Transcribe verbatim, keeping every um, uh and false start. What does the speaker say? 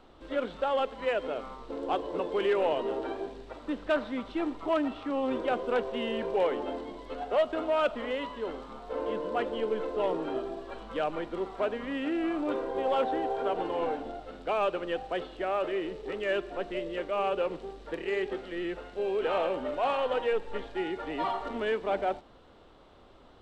Я ждал ответа от Наполеона. Ты скажи, чем кончу я с Россией бой? Тот ему ответил из могилы сонно: я, мой друг, подвинусь, ты ложись со мной. Гадам нет пощады, и нет спасения гадам. Встретит ли их пуля, молодецкий Штиглиц, мы врага